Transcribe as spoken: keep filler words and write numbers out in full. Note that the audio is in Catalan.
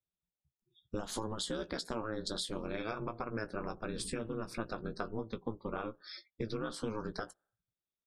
La formació d'aquesta organització grega va permetre l'aparició d'una fraternitat multicultural i d'una sororitat.